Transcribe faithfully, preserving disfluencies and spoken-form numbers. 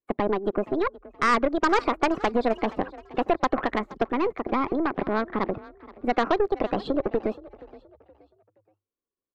поймать дикую свинью, а другие помладше остались поддерживать костер. Костер потух как раз в тот момент, когда мимо проплывал корабль. Зато охотники притащили убитую